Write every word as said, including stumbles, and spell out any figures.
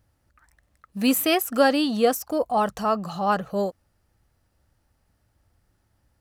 विशेष गरी यसको अर्थ घर हो।